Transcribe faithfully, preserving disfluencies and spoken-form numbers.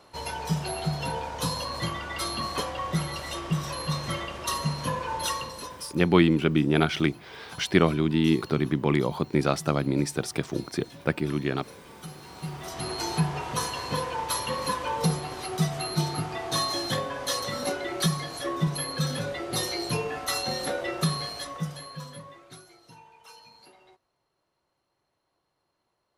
Nebojím, že by nenašli štyroch ľudí, ktorí by boli ochotní zastávať ministerské funkcie. Takých ľudí je na...